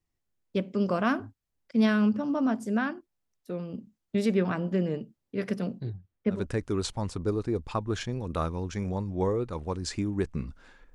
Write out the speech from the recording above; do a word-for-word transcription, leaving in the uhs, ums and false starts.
예쁜 거랑 그냥 평범하지만 좀 유지 비용 안 드는 이렇게 좀 Mm. Never take the responsibility of publishing or divulging one word of what is here written.